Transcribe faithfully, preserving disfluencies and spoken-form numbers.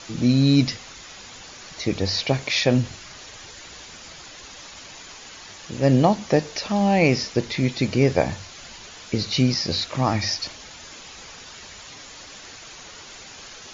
lead to destruction. The knot that ties the two together is Jesus Christ.